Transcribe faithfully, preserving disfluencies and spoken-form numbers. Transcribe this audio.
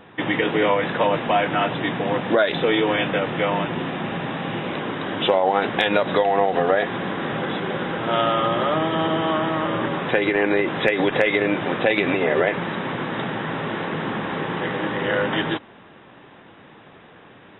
Because we always call it five knots before. Right. So you'll end up going. So I'll end up going over, right? Uh, take it in the take. We'll take it in. We'll take it in the air, right? Take it in the air. You just